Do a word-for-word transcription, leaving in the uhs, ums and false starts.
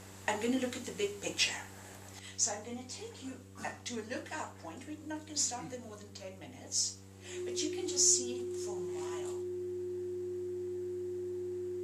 I'm going to look at the big picture. So I'm going to take you to a lookout point. We're not going to stop there more than ten minutes, but you can just see for a while